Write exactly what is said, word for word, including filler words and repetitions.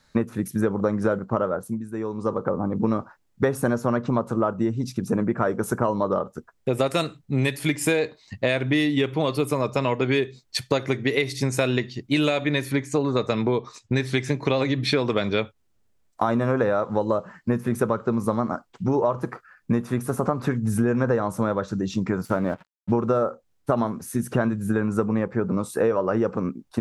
Netflix bize buradan güzel bir para versin. Biz de yolumuza bakalım. Hani bunu beş sene sonra kim hatırlar diye hiç kimsenin bir kaygısı kalmadı artık. Ya zaten Netflix'e eğer bir yapım atıyorsan zaten orada bir çıplaklık, bir eşcinsellik illa bir Netflix'te olur zaten. Bu Netflix'in kuralı gibi bir şey oldu bence. Aynen öyle ya. Valla Netflix'e baktığımız zaman bu artık Netflix'te satan Türk dizilerine de yansımaya başladı işin kötüsü. Hani burada tamam siz kendi dizilerinizde bunu yapıyordunuz. Eyvallah yapın.